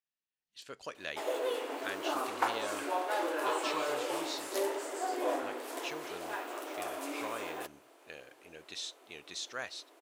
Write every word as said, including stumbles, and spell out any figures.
It's quite late, and she can hear uh, children's voices, like children, you know, crying and uh, you know, dis, you know, distressed.